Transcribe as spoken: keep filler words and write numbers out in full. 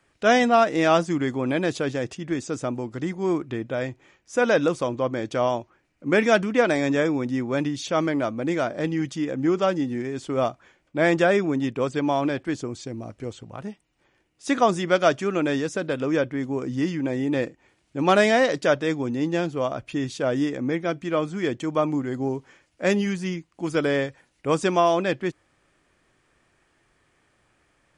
တိုင်းရင်းသားအင်အားစုတွေကိုနက်နက်ရှိုင်းရှိုင်းထိတွေ့ဆက်ဆံဖို့ကတိကဝတ်တွေအတိုင်းဆက်လက်လုပ်ဆောင်သွားမယ့်အကြောင်းအမေရိကန်ဒုတိယနိုင်ငံခြားရေးဝန်ကြီး Wendy Sherman ကမနေ့က အန် ယူ ဂျီ အမျိုးသားညီညွတ်ရေးအစိုးရနိုင်ငံခြားရေးဝန်ကြီးဒေါ်ဇင်မာအောင်နဲ့တွေ့ဆုံစဉ်မှာပြောဆိုပါတယ်။စစ်ကောင်စီဘက်ကကျူးလွန်တဲ့ရက်စက်တဲ့လုပ်ရပ်တွေကိုအရေးယူနိုင်ရေးနဲ့မြန်မာနိုင်ငံရဲ့အကျပ်အတည်းကိုငြိမ်းချမ်းစွာအဖြေရှာရေးအမေရိကန်ပြည်ထောင်စုရဲ့ကြိုးပမ်းမှုတွေကို အန် ယူ ဂျီ ကိုယ်စားလှယ်ဒေါ်ဇင်မာအောင်နဲ့တွေ့